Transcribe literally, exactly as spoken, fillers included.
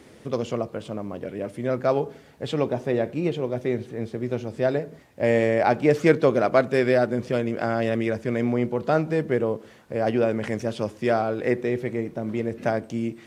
que son las personas mayores. Y al fin y al cabo, eso es lo que hacéis aquí, eso es lo que hacéis en, en servicios sociales. Eh, aquí es cierto que la parte de atención a la inmigración es muy importante, pero eh, ayuda de emergencia social, E T F, que también está aquí,